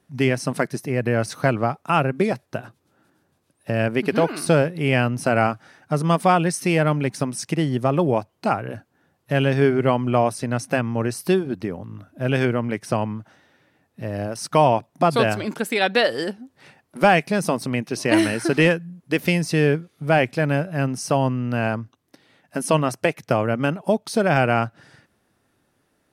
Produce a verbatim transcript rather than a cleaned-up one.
det som faktiskt är deras själva arbete. Eh, vilket mm. också är en så här, alltså man får aldrig se dem liksom skriva låtar. Eller hur de la sina stämmor i studion. Eller hur de liksom eh, skapade. Sånt som intresserar dig. Verkligen sånt som intresserar mig. Så det, det finns ju verkligen en, en sån... Eh, En sån aspekt av det. Men också det här